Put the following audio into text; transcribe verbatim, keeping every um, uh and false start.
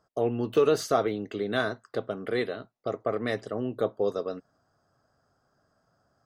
El motor estava inclinat cap enrere per permetre un capó davanter.